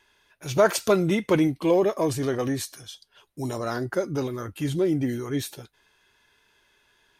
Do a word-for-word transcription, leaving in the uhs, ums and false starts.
Es va expandir per incloure els il·legalistes, una branca de l'anarquisme individualista.